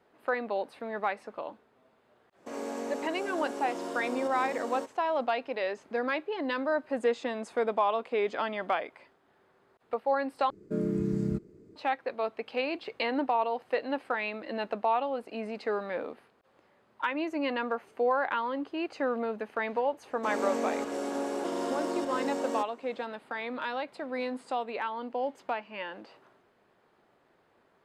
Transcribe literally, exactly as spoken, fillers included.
frame bolts from your bicycle. Depending on what size frame you ride or what style of bike it is, there might be a number of positions for the bottle cage on your bike. Before installing, check that both the cage and the bottle fit in the frame and that the bottle is easy to remove. I'm using a number four Allen key to remove the frame bolts for my road bike. Once you've lined up the bottle cage on the frame, I like to reinstall the Allen bolts by hand.